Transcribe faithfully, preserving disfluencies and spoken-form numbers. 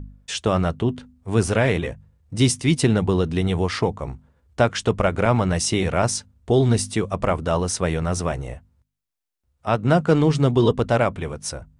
Что она тут, в Израиле, действительно было для него шоком, так что программа на сей раз полностью оправдала свое название. Однако нужно было поторапливаться.